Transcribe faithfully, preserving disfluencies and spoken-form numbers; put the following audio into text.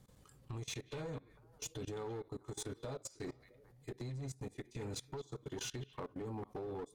Мы считаем, что диалог и консультации — это единственный эффективный способ решить проблему полуострова.